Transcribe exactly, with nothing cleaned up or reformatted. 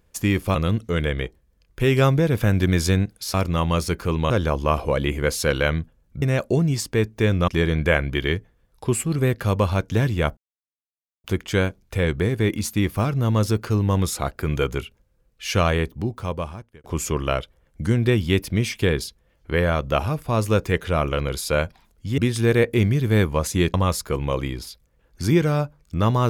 İstiğfarın önemi. Peygamber Efendimizin sar namazı kılma sallallahu aleyhi ve sellem, yine o nispette nafilelerinden biri, kusur ve kabahatler yaptıkça tevbe ve istiğfar namazı kılmamız hakkındadır. Şayet bu kabahat ve kusurlar günde yetmiş kez veya daha fazla tekrarlanırsa, bizlere emir ve vasiyet namaz kılmalıyız. Zira namaz